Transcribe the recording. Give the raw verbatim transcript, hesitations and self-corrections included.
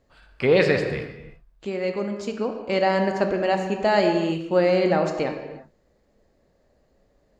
¿Qué es este? Quedé con un chico, era nuestra primera cita y fue la hostia.